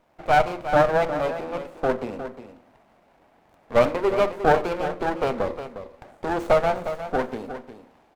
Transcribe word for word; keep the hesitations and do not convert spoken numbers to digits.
carry forward making it fourteen. When do we get fourteen in two tables? two, seven, fourteen.